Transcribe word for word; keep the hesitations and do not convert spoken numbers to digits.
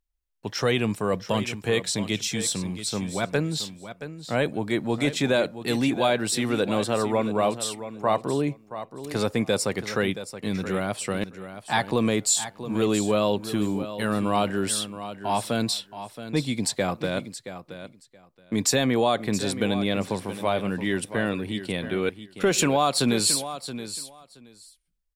We'll trade him for a we'll bunch of picks and get you some get some you weapons. Some, some weapons. All right, we'll get we'll get right, you that we'll elite you wide that receiver that knows how to run routes properly. Because I think that's like a trait like a in, the drafts, right? in the drafts, right? Acclimates, Acclimates really well really to well Aaron Rodgers' offense. offense. I think you can scout that. You can scout that. I mean, Sammy Watkins I mean, Sammy has been in the N F L for five hundred years. Apparently, he can't do it. Christian Watson is